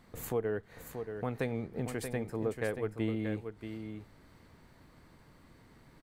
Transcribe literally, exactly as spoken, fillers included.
footer. footer. One thing interesting One thing to look interesting at would be, at would be